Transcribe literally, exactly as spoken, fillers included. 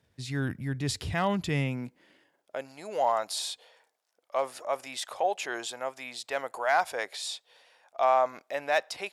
is you're you're discounting a nuance of of these cultures and of these demographics, um, and that takes